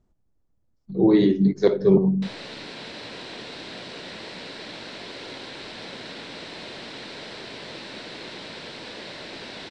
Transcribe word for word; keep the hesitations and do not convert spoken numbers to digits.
Oui, exactement.